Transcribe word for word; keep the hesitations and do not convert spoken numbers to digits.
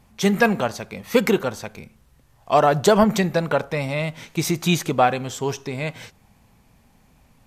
چنتن کر سکیں، فکر کر سکیں. اور جب ہم چنتن کرتے ہیں، کسی چیز کے بارے میں سوچتے ہیں،